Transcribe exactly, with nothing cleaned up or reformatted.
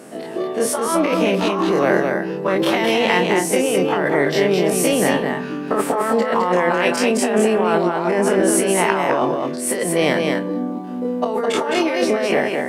The song became popular when Kenny and his singing partner Jimmy Messina performed it on their nineteen seventy-one Long Guns of Messina album, Sittin' In. Over twenty years later,